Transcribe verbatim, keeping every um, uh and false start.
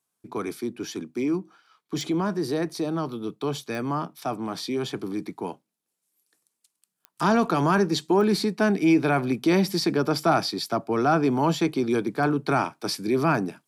η κορυφή του Σιλπίου, που σχημάτιζε έτσι ένα οδοντοτό στέμμα θαυμασίως επιβλητικό. Άλλο καμάρι της πόλης ήταν οι υδραυλικές της εγκαταστάσεις, τα πολλά δημόσια και ιδιωτικά λουτρά, τα συντριβάνια.